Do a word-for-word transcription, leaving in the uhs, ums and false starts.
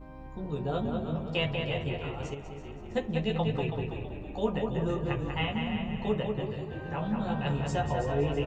Của người lớn, cha mẹ thì họ sẽ thích những cái công việc cố định, lương hàng tháng cố định, đóng bảo hiểm xã hội.